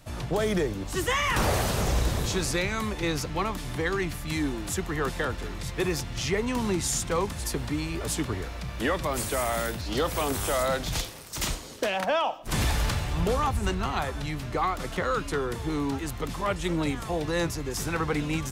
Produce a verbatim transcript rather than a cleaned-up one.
Waiting. Shazam! Shazam is one of very few superhero characters that is genuinely stoked to be a superhero. Your phone's charged. Your phone's charged. The hell? More often than not, you've got a character who is begrudgingly pulled into this, and everybody needs